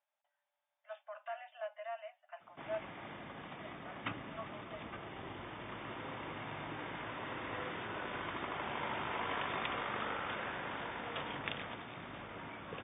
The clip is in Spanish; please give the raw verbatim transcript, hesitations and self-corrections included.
Los portales laterales, al contrario, no poseen.